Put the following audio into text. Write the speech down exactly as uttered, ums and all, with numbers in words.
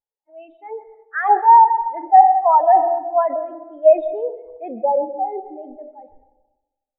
and the research scholars, those who are doing PhD, they themselves make the cut.